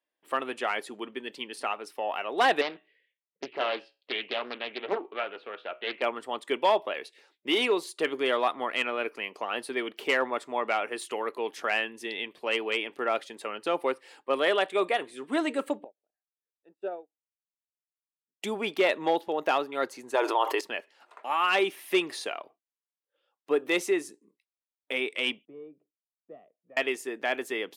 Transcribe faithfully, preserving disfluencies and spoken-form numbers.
in front of the Giants, who would have been the team to stop his fall at eleven, because Dave Gettleman doesn't give a hoot about this sort of stuff. Dave Gettleman wants good ball players. The Eagles typically are a lot more analytically inclined, so they would care much more about historical trends in, in play weight and production, so on and so forth. But they like to go get him. He's a really good football player. And so, do we get multiple one thousand yard seasons out of Devontae Smith? I think so. But this is a a big bet. That is a, that is a